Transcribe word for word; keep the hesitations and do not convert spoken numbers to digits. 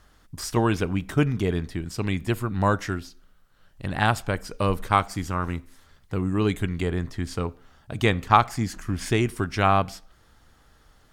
stories that we couldn't get into, and so many different marchers and aspects of Coxey's army that we really couldn't get into. So again, Coxey's Crusade for Jobs.